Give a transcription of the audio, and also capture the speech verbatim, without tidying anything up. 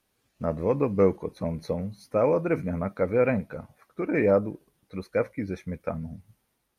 "Nad wodą bełkocącą stała drewniana kawiarenka, w której jadł truskawki ze śmietaną."